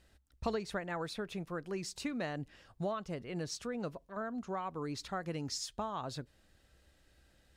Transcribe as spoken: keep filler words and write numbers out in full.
Police right now are searching for at least two men wanted in a string of armed robberies targeting spas.